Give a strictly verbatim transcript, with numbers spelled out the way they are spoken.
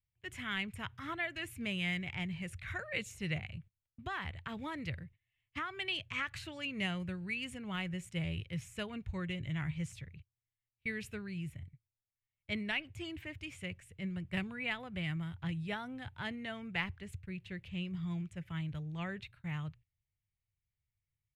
the time to honor this man and his courage today. But I wonder, how many actually know the reason why this day is so important in our history? Here's the reason. In nineteen fifty-six, in Montgomery, Alabama, a young, unknown Baptist preacher came home to find a large crowd